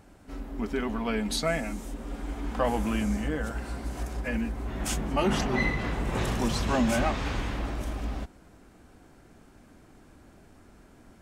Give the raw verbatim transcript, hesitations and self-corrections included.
with the overlay in sand, probably in the air, and it mostly was thrown out.